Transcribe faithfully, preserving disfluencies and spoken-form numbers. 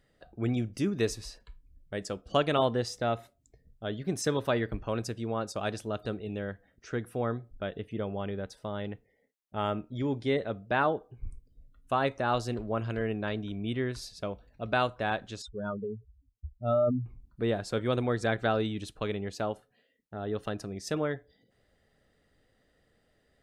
when you do this, right, so plug in all this stuff, uh, you can simplify your components if you want. So I just left them in their trig form, but if you don't want to, that's fine. Um, you will get about five thousand one hundred ninety meters. So about that, just rounding. Um, but yeah, so if you want the more exact value, you just plug it in yourself. Uh, you'll find something similar.